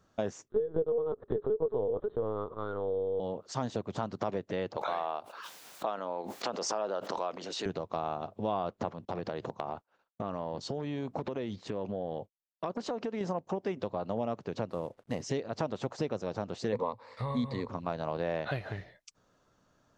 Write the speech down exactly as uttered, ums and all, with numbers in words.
はい、全然飲まなくて、それこそ私は、あのー、さん食ちゃんと食べてとか、あの、ちゃんとサラダとか味噌汁とかは多分食べたりとか、あの、そういうことで一応もう、私は基本的にそのプロテインとか飲まなくて、ちゃんとね、せちゃんと食生活がちゃんとしてればいいという考えなので、はいはい。